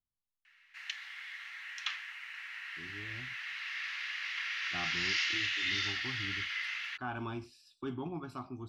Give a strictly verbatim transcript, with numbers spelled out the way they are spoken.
Pois é, tá bem, bem concorrido. Cara, mas foi bom conversar com você.